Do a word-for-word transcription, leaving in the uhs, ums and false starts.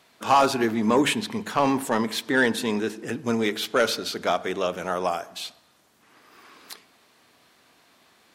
Positive emotions can come from experiencing this when we express this agape love in our lives.